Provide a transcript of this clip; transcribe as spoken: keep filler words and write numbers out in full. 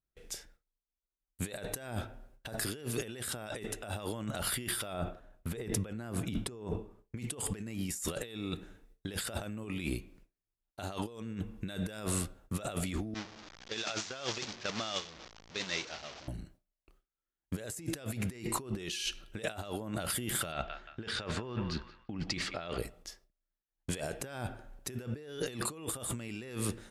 ואתה הקרב אליך את אהרון אחיך ואת בניו איתו מתוך בני ישראל לכהנו לי, אהרון, נדב ואביהו, אלעזר ואיתמר בני אהרון. ועשית בגדי קודש לאהרון אחיך לכבוד ולתפארת. ואתה תדבר אל כל חכמי לב